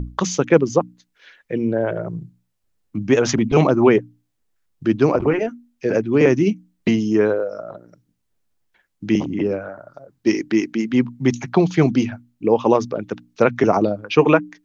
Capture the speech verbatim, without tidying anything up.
قصه كده بالظبط، ان بي- بس بيدوهم ادويه بيدوهم ادويه الادويه دي بي بي بي بي بي بي- بيتحكموا فيهم بيها، اللي هو خلاص بقى انت بتركز على شغلك